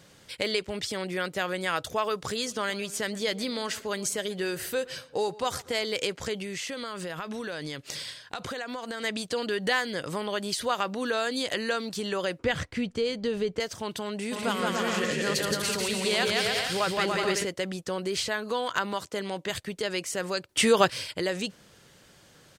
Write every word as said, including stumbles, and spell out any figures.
Les pompiers ont dû intervenir à trois reprises dans la nuit de samedi à dimanche pour une série de feux au Portel et près du chemin vert à Boulogne. Après la mort d'un habitant de Dannes vendredi soir à Boulogne, l'homme qui l'aurait percuté devait être entendu par un juge d'instruction hier. Je vous rappelle que cet habitant d'Échingan a mortellement percuté avec sa voiture la victime.